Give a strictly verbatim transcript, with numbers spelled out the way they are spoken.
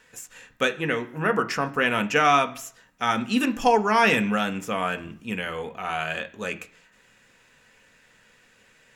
But, you know, remember, Trump ran on jobs. Um, even Paul Ryan runs on, you know, uh, like...